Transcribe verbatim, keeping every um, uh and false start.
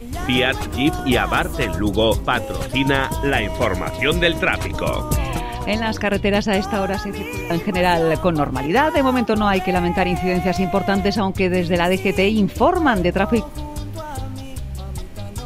Fiat, Jeep y Abarth en Lugo patrocina la información del tráfico. En las carreteras a esta hora se circula en general con normalidad. De momento no hay que lamentar incidencias importantes, aunque desde la D G T informan de tráfico